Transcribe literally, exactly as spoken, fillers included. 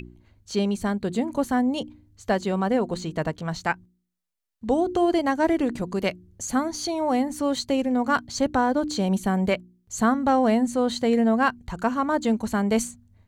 ちえみさんとじゅんこさんにスタジオまでお越しいただきました。冒頭で流れる曲で三線を演奏しているのがシェパードちえみさんで、サンバを演奏しているのが高浜純子さんです。